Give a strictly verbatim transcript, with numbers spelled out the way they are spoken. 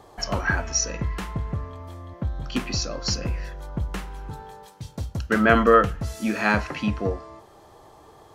That's all I have to say. Keep yourself safe. Remember, you have people